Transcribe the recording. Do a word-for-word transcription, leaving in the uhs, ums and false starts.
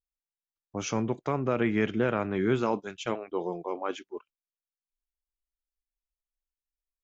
Ошондуктан дарыгерлер аны өз алдынча оңдогонго мажбур.